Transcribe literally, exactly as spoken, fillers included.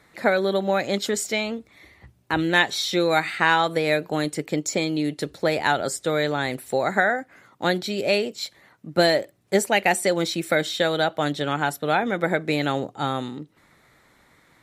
her a little more interesting. I'm not sure how they are going to continue to play out a storyline for her on G H, but it's like I said when she first showed up on General Hospital. I remember her being on um,